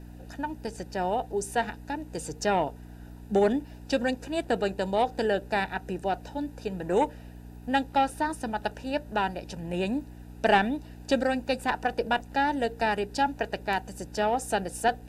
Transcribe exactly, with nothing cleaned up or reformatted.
ក្នុងទេសចរឧស្សាហកម្មទេសចរbốnជំរុញគ្នាទៅវិញទៅមកទៅលើការអភិវឌ្ឍធនធានមនុស្សនិងកសាងសមត្ថភាពបានអ្នកជំនាញfiveជំរុញកិច្ចសហប្រតិបត្តិការលើការរៀបចំព្រឹត្តិការណ៍ទេសចរសន្និសីទ